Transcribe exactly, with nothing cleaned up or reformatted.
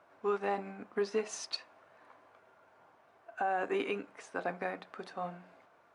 will then resist uh, the inks that I'm going to put on.